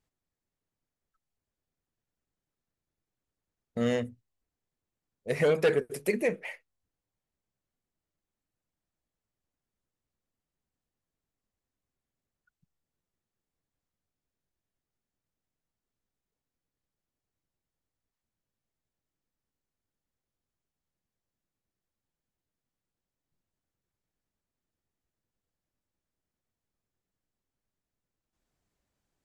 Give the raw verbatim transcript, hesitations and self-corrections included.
امم. وانت كنت بتكتب؟